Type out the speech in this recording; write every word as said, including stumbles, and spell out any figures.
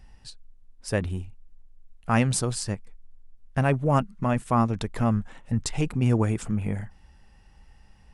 said he. "I am so sick, and I want my father to come and take me away from here."